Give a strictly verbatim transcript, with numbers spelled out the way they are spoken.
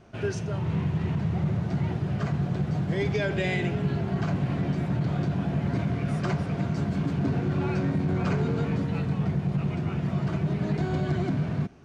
This stuff. Here you go, Danny.